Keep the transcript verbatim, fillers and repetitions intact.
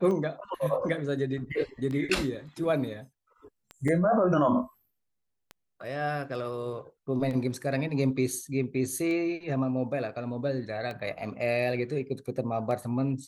Oh enggak, enggak bisa jadi jadi ini ya, cuan ya. Game apa itu Nom? Saya kalau pemain game sekarang ini game P C, game P C sama mobile lah. Kalau mobile jarang kayak M L gitu ikut-ikutan mabar temen